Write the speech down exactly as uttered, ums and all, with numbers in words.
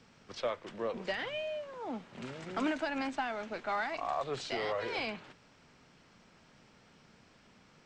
The chocolate brothers. Damn. Mm-hmm. I'm gonna put them inside real quick, all right? I'll just sit right here.